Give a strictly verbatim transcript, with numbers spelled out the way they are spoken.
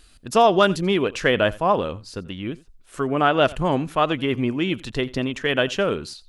"It's all one to me what trade I follow," said the youth, "for when I left home, father gave me leave to take to any trade I chose.